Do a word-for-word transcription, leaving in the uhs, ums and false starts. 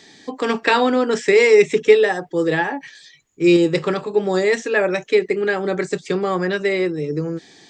conozcámonos, no sé si es que él la podrá. Eh, desconozco cómo es, la verdad es que tengo una, una percepción más o menos de, de, de un